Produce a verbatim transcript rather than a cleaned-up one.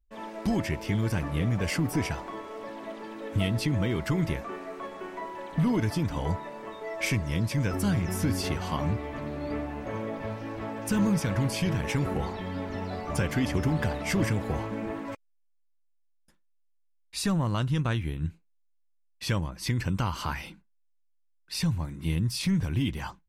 不只停留在年龄的数字上。年轻没有终点，路的尽头是年轻的再次起航。在梦想中期待生活，在追求中感受生活。向往蓝天白云，向往星辰大海，向往年轻的力量。